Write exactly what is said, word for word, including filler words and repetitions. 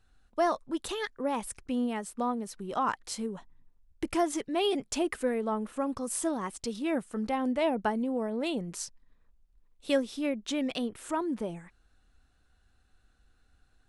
Well, we can't risk being as long as we ought to, because it mayn't take very long for Uncle Silas to hear from down there by New Orleans. He'll hear Jim ain't from there.